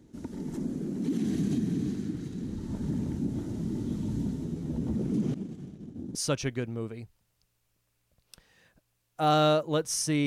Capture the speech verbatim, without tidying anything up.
Such a good movie. Uh, let's see.